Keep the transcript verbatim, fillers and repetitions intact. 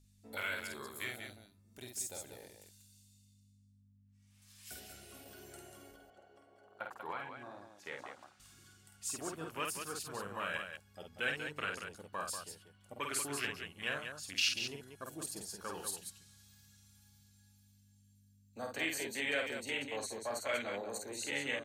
Радио Вера представляет актуальная тема. Сегодня двадцать восьмое мая, отдание праздника Пасхи. О богослужении дня священник Августин Соколовский. На тридцать девятый день после пасхального воскресения